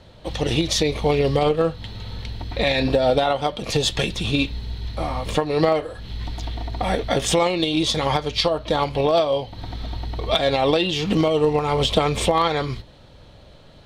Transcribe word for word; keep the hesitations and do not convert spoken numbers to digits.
I'll put a heat sink on your motor, and uh, that'll help anticipate the heat uh, from your motor. I, I've flown these, and I'll have a chart down below, and I lasered the motor when I was done flying them